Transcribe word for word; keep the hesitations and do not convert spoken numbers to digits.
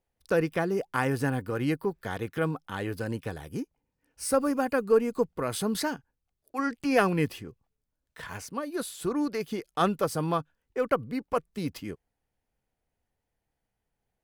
तरिकाले आयोजना गरिएको कार्यक्रम आयोजनीका लागि सबैबाट गरिएको प्रशंसा उल्टी आउने थियो। खासमा यो सुरुदेखि अन्तसम्म एउटा विपत्ति थियो।